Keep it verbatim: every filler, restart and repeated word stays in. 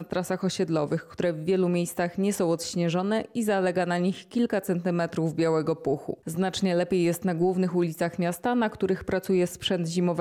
trasach osiedlowych, które w wielu miejscach nie są odśnieżone i zalega na nich kilka centymetrów białego puchu. Znacznie lepiej jest na głównych ulicach miasta, na których pracuje sprzęt zimowy